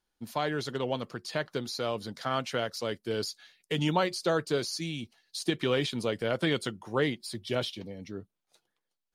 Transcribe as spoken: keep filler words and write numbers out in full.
And fighters are going to want to protect themselves in contracts like this. And you might start to see stipulations like that. I think that's a great suggestion, Andrew.